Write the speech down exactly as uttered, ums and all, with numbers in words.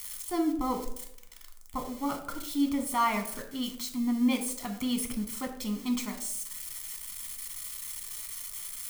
Simple. But what could he desire for each in the midst of these conflicting interests?